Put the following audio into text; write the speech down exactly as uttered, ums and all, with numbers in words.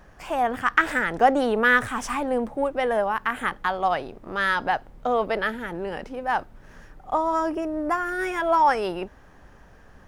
โอเคนะคะอาหารก็ดีมากค่ะใช่ลืมพูดไปเลยว่าอาหารอร่อยมาแบบเออเป็นอาหารเหนือที่แบบเออกินได้อร่อย